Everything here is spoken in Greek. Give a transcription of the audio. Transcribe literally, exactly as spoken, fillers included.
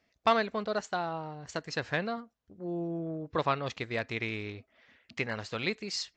Πάμε λοιπόν τώρα στα, στα της εφ ένα, που προφανώς και διατηρεί την αναστολή της.